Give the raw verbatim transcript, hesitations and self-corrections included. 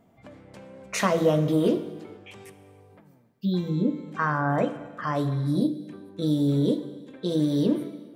Triangle. T I I A M